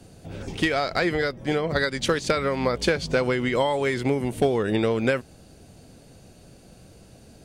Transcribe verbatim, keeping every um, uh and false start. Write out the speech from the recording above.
I even got, you know, I got Detroit tatted on my chest. That way we always moving forward, you know, never.